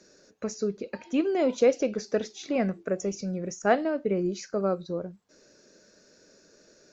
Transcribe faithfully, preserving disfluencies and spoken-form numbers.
по сути, активное участие государств-членов в процессе универсального периодического обзора.